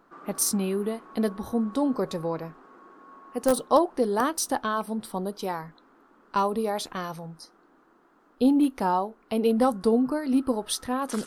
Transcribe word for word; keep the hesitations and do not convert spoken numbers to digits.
Het sneeuwde en het begon donker te worden. Het was ook de laatste avond van het jaar, oudejaarsavond. In die kou en in dat donker liep er op straat een